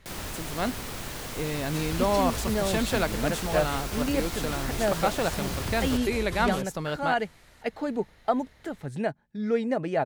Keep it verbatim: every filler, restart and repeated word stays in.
קצת זמן. אני לא אחשוף את השם שלה, כדי לשמור על הפרטיות של המשפחה שלכם, אבל כן, אותי לגמרי, זאת אומרת מה...